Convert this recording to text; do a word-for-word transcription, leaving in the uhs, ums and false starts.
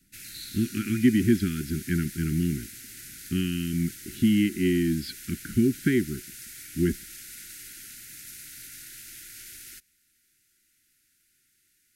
I'll, I'll give you his odds in, in, a, in a moment. Um, he is a co-favorite with